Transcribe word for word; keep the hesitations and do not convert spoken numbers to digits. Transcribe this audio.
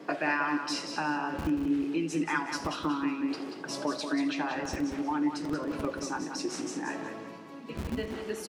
about uh, the ins and outs behind a sports franchise, and we wanted to really focus on it to Cincinnati. The, the